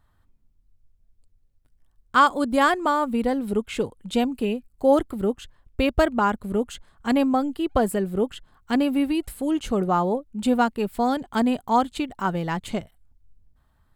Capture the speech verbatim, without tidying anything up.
આ ઉદ્યાનમાં વિરલ વૃક્ષો જેમ કે કોર્ક વૃક્ષ, પેપરબાર્ક વૃક્ષ અને મંકી પઝલ વૃક્ષ અને વિવિધ ફૂલ છોડવાઓ જેવા કે ફર્ન અને ઓર્ચિડ આવેલા છે.